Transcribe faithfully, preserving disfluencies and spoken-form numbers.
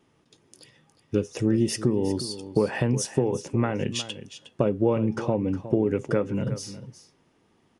The three schools were henceforth managed by one common Board of Governors.